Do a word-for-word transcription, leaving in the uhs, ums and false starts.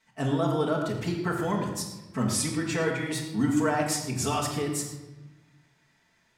and level it up to peak performance from superchargers, roof racks, exhaust kits,